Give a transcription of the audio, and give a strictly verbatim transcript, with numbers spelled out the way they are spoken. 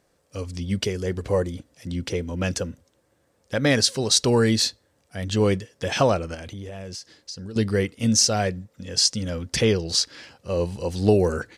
of the U K Labour Party and U K momentum. That man is full of stories. I enjoyed the hell out of that. He has some really great inside, you know, tales of, of lore